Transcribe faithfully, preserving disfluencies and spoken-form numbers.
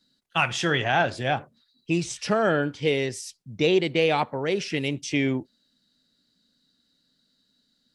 I'm sure he has. Yeah. He's turned his day-to-day operation into